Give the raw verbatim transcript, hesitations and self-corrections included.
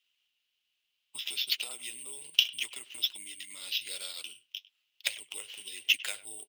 Justo eso estaba viendo. Yo creo que nos conviene más llegar al aeropuerto de Chicago